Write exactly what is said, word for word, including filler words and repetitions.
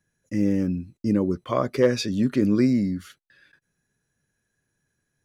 And, you know, with podcasting, you can leave